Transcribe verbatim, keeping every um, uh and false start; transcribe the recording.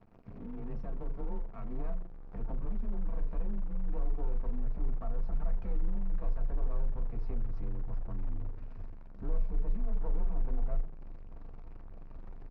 Y en ese alto el fuego había el compromiso de un referéndum de autodeterminación para el Sáhara que nunca se ha celebrado porque siempre se ha ido posponiendo. Los sucesivos gobiernos democráticos